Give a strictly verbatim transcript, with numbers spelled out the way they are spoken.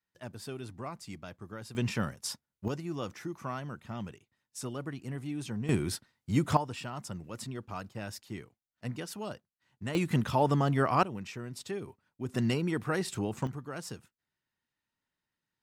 Episode is brought to you by Progressive Insurance. Whether you love true crime or comedy, celebrity interviews or news, you call the shots on what's in your podcast queue. And guess what? Now you can call them on your auto insurance too with the Name Your Price tool from Progressive.